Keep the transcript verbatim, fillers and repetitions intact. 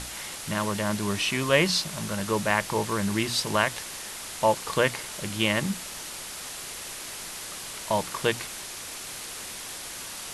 Now we're down to our shoelace. I'm going to go back over and reselect. Alt-click again. Alt-click